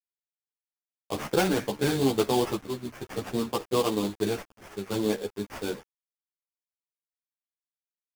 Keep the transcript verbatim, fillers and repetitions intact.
Австралия по-прежнему готова сотрудничать со своими партнерами в интересах достижения этой цели.